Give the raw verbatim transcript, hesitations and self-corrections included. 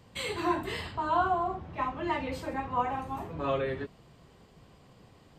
কেমন লাগে সোনা বর আমার? ভালো লেগেছে।